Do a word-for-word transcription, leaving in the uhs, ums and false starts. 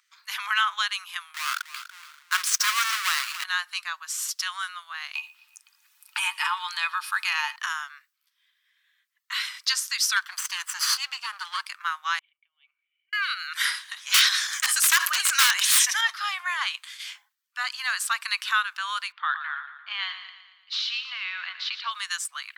and we're not letting him work. I'm still in the way, and I think I was still in the way. And I will never forget, um, just through circumstances, she began to look at my life and going, hmm, yeah, something's not, not quite right. But, you know, it's like an accountability partner. And she knew, and she told me this later,